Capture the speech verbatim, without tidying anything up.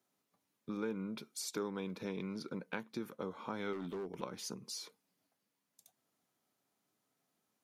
Lind still maintains an active Ohio law license.